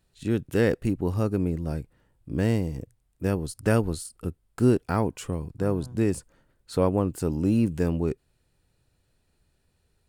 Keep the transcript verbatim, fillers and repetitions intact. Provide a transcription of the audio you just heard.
you're that. People hugging me like, man, that was that was a good outro. That was this. So I wanted to leave them with